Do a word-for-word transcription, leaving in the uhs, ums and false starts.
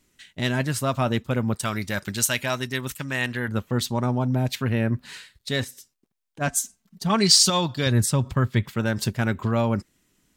And I just love how they put him with Tony Depp, and just like how they did with Commander, the first one-on-one match for him. Just that's Tony's so good and so perfect for them to kind of grow and